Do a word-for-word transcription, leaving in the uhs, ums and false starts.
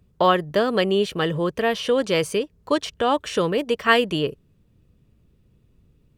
और the Manish Malhotra show जैसे कुछ टॉक शो में दिखाई दिए।